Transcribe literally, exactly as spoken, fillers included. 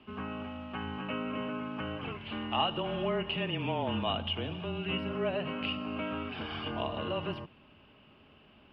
I don't work anymore, my Trimble is a wreck. All of his